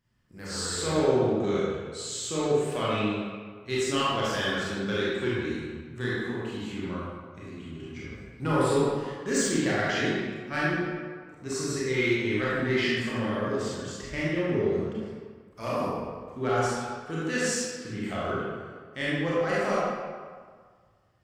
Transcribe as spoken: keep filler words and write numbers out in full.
Never heard of that. So good, so funny. It's not Wes Anderson, but it could be. Very quirky humor. I think you would enjoy. No, so this week actually, I'm. This is a, a recommendation from one of our listeners, Tanya Rowland. Oh. Who asked for this to be covered. And what I thought